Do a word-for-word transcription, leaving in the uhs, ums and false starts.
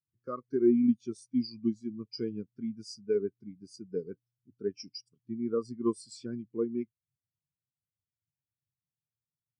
Cartera Ilića stižu do izjednačenja trideset devet trideset devet u trećoj četvrtini. Razigrao se sjajni playmaker